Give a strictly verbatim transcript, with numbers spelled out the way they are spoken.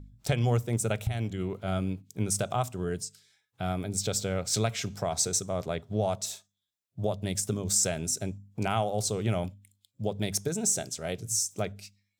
ten more things that I can do um, in the step afterwards. Um, and it's just a selection process about like what what makes the most sense. And now also, you know, what makes business sense, right? It's like